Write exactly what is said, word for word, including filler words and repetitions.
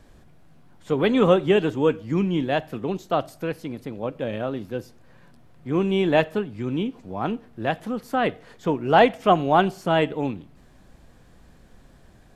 So when you hear this word unilateral, don't start stressing and saying, what the hell is this? Unilateral, uni, one, lateral side. So light from one side only.